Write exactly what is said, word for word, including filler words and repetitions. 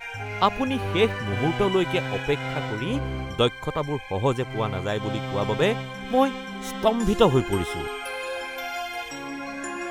আপুনি শেষ মুহূৰ্তলৈকে অপেক্ষা কৰি দক্ষতাবোৰ সহজে পোৱা নাযায় বুলি কোৱা বাবে মই স্তম্ভিত হৈ পৰিছোঁ।